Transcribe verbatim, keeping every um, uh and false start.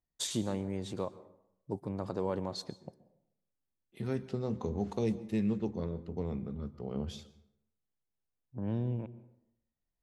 しいなイメージが僕の中ではありますけども。意外となんか僕は行ってのどかなとこなんだなと思いました。うーん。